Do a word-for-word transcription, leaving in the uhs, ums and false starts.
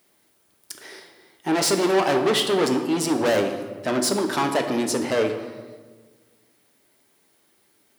And I said, you know what, I wish there was an easy way that when someone contacted me and said, hey,